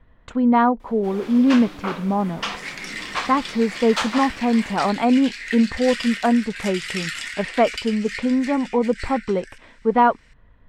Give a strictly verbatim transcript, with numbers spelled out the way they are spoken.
we now call limited monarchs. That is, they could not enter on any important undertaking affecting the kingdom or the public without